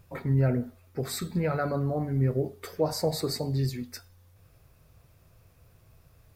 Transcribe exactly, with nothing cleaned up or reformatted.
Donc nous y allons. Pour soutenir l'amendement numéro trois cent soixante-dix-huit.